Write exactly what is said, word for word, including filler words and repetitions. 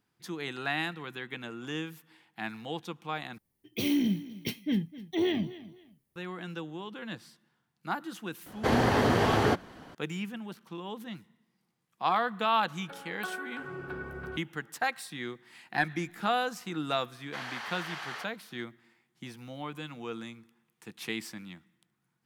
to a land where they're going to live and multiply. And they were in the wilderness, not just with food and water, but even with clothing. Our God, He cares for you. He protects you. And because He loves you and because He protects you, He's more than willing to chasten you.